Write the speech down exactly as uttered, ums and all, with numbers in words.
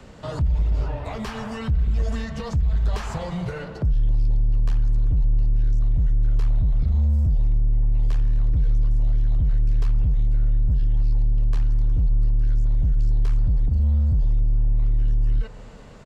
And we will end your week just like a Sunday.